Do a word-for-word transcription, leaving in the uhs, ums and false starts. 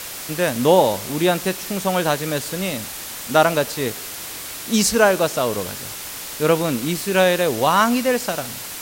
근데 너 우리한테 충성을 다짐했으니 나랑 같이 이스라엘과 싸우러 가자. 여러분, 이스라엘의 왕이 될 사람,